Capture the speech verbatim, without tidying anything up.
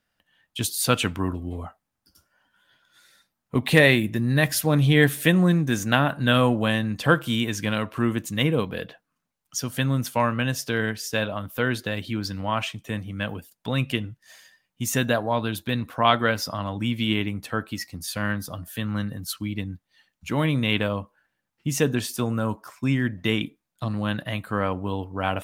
Just such a brutal war. Okay, the next one here. Finland does not know when Turkey is going to approve its NATO bid. So Finland's foreign minister said on Thursday, he was in Washington, he met with Blinken. He said that while there's been progress on alleviating Turkey's concerns on Finland and Sweden joining NATO, he said there's still no clear date on when Ankara will ratify